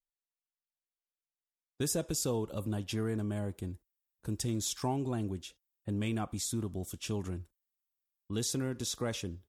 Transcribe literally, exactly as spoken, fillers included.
This episode of Nigerian American contains strong language and may not be suitable for children. Listener discretion